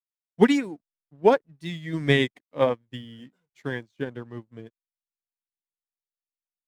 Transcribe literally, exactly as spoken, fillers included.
What do you what do you make of the transgender movement?